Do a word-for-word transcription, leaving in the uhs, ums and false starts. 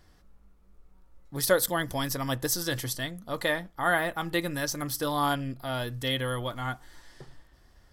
we start scoring points, and I'm like, this is interesting. Okay, all right, I'm digging this, and I'm still on uh, data or whatnot.